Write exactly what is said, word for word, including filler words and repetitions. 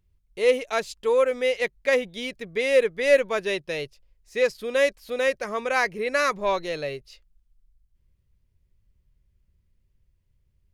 एहि स्टोरमे एकहि गीत बेर बेर बजैत अछि से सुनैत सुनैत हमरा घृणा भऽ गेल अछि।